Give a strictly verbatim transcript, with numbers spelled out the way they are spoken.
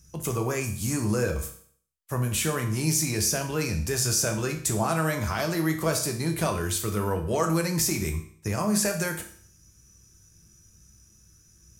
for the way you live. From ensuring easy assembly and disassembly to honoring highly requested new colors for their award-winning seating, they always have their